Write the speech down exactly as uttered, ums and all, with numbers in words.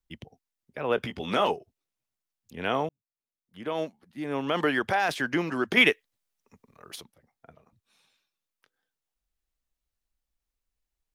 people. You got to let people know, you know, you don't, you know, remember your past, you're doomed to repeat it or something. I don't know.